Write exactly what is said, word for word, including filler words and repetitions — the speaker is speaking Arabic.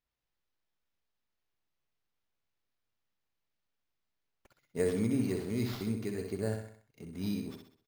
يا زميلي يا زميلي شيرين كده كده دي